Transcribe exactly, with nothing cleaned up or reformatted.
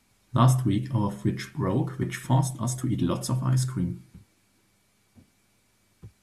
Last week our fridge broke which forced us to eat lots of ice cream.